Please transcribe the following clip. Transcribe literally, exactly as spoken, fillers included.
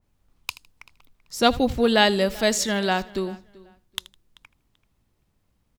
Seƒoƒo la le fesre la to.